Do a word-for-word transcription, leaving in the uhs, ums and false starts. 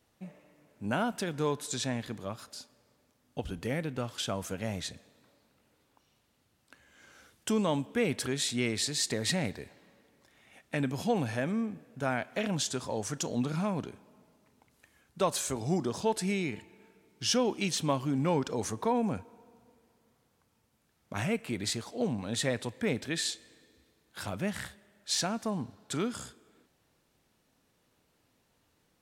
na ter dood te zijn gebracht, op de derde dag zou verrijzen. Toen nam Petrus Jezus terzijde en begon hem daar ernstig over te onderhouden. Dat verhoede God, Heer, zoiets mag u nooit overkomen. Maar hij keerde zich om en zei tot Petrus: ga weg, Satan, terug.